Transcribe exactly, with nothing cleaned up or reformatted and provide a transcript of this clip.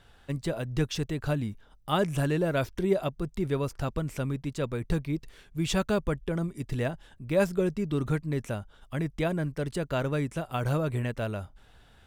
यांच्या अध्यक्षतेखाली आज झालेल्या राष्ट्रीय आपत्ती व्यवस्थापन समितीच्या बैठकीत विशाखापट्टणम इथल्या गॅसगळती दुर्घटनेचा आणि त्यानंतरच्या कारवाईचा आढावा घेण्यात आला.